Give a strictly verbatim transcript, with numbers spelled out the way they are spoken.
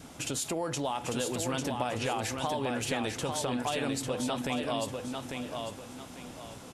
A storage locker that was rented by Josh Paul. We understand they took some items, but nothing of